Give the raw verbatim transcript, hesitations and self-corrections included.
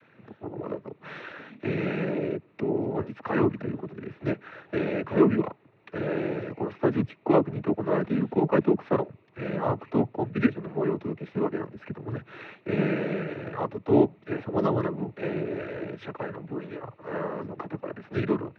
えー、っと、本日火曜日ということでですね、えー、火曜日は、えー、このスタジオキックワークにて行われている公開トークサロン、えー、アークトークコンビネーションの模様をお届けしているわけなんですけどもね、えー、アートとさまざまな、えー、社会の分野の方からですね、いろいろ